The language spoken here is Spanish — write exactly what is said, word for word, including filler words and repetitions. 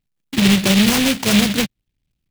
editoriales con otros